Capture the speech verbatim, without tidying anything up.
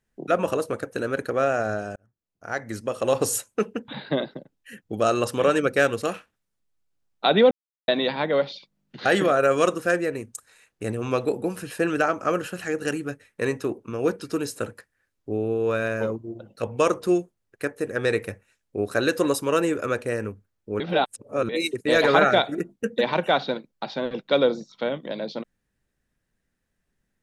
لما خلاص ما كابتن امريكا بقى عجز بقى خلاص. وبقى الاسمراني مكانه، صح؟ ادي برضه يعني حاجه وحشه. ايوه انا برضه فاهم يعني. يعني هم جو- جم في الفيلم ده عم- عملوا شويه حاجات غريبه. يعني انتوا موتوا توني ستارك و- وكبرتوا كابتن امريكا وخليتوا الاسمراني يبقى مكانه وال... يفرق. اه ليه في إيه يا هي جماعه، حركه في إيه؟ هي حركه عشان عشان الكالرز، فاهم يعني، عشان